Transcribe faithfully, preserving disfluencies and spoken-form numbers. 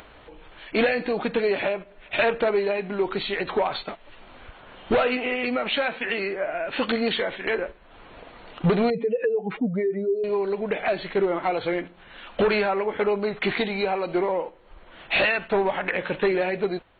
إلى أنت وكتغي حيب حيب تابع إلهي بالله كشيعد كواستا وإمام شافعي فقهي شافعي هذا بدوين تلاقي قفكو غيريو لغو دحاسي كروي maxaa la sameeyay qoriyaha lagu xidho meedka kaliya la diro xeebta waxa dhici karta ilaahay dad